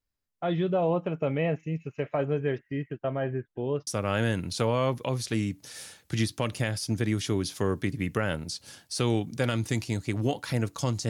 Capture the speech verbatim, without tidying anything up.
ajuda a outra também, assim, se você faz um exercício, tá mais exposto. That I'm in. So I've obviously produced podcasts and video shows for B two B brands. So then I'm thinking, okay, what kind of content